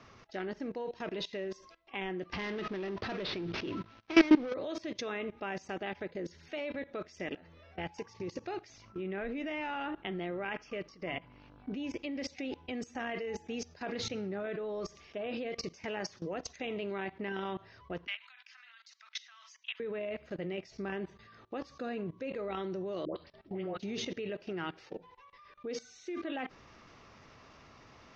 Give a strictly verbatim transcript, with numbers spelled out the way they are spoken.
Jonathan Ball Publishers, and the Pan Macmillan Publishing team. And we're also joined by South Africa's favorite bookseller. That's Exclusive Books. You know who they are, and they're right here today. These industry insiders, these publishing know-it-alls, they're here to tell us what's trending right now, what they've got coming onto bookshelves everywhere for the next month, what's going big around the world, and what you should be looking out for. We're super lucky